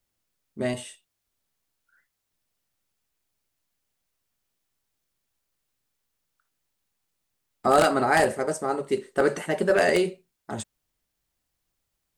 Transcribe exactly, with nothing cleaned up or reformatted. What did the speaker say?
ماشي. اه لا، ما انا عارف، انا بسمع عنه كتير. طب انت احنا كده بقى ايه؟